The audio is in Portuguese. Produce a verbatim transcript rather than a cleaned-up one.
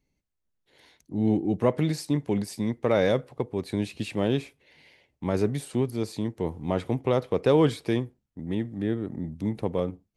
O, o próprio Lee Sin, pô, o Lee Sin pra época, pô, tinha um dos kits mais, mais absurdos, assim, pô, mais completo, pô. Até hoje tem. Meio, meio, muito roubado.